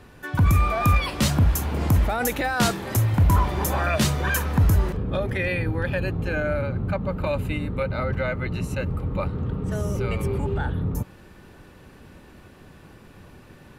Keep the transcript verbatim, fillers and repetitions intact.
Found a cab. Okay, we're headed to Cup of Coffee, but our driver just said Kupa. So, so it's Kupa.